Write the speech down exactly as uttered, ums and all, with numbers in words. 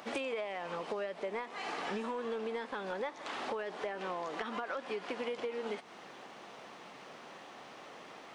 ティであのこうやってね、日本の皆さんがねこうやってあの頑張ろうって言ってくれてるんです。